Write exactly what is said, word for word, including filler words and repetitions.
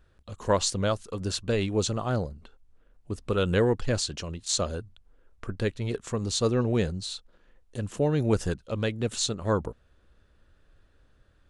Across the mouth of this bay was an island, with but a narrow passage on each side, protecting it from the southern winds, and forming with it a magnificent harbor.